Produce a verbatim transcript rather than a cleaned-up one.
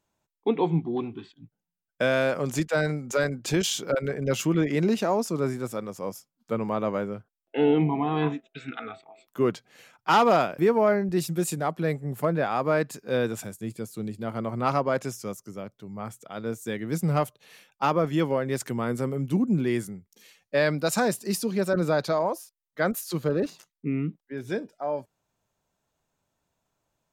Und auf dem Boden 'n bisschen. Äh, und sieht dein sein Tisch, äh, in der Schule ähnlich aus oder sieht das anders aus, dann normalerweise? Ähm, normalerweise sieht's 'n bisschen anders aus. Gut. Aber wir wollen dich 'n bisschen ablenken von der Arbeit. Äh, das heißt nicht, dass du nicht nachher noch nacharbeitest. Du hast gesagt, du machst alles sehr gewissenhaft. Aber wir wollen jetzt gemeinsam im Duden lesen. Ähm, das heißt, ich suche jetzt eine Seite aus, ganz zufällig. Mhm. Wir sind auf